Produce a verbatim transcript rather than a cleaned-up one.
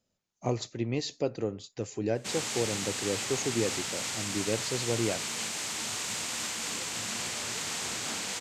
Els primers patrons de fullatge foren de creació soviètica, amb diverses variants.